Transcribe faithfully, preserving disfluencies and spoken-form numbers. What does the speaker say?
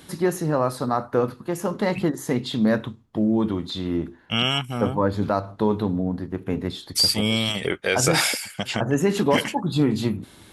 conseguia se relacionar tanto, porque você não tem aquele sentimento puro de eu vou Uhum. ajudar todo mundo, independente do que aconteça. Sim, eu- Às exa... vezes, às vezes a gente gosta um pouco de, de